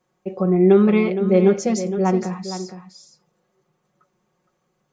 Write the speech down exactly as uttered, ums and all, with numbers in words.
con el nombre de Noches Blancas.